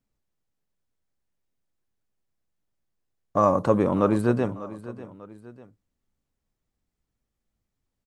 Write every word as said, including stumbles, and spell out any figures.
Aa tabii onları izledim. Onları izledim. Onları izledim.